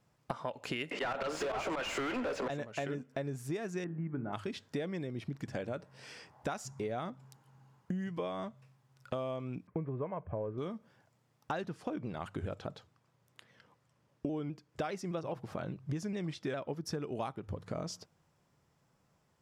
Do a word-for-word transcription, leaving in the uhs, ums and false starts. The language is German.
Aha, okay. Ja, das ist ja schon mal schön. Das ist eine, schon mal schön. Eine, eine sehr, sehr liebe Nachricht, der mir nämlich mitgeteilt hat, dass er über ähm, unsere Sommerpause alte Folgen nachgehört hat. Und da ist ihm was aufgefallen. Wir sind nämlich der offizielle Orakel-Podcast.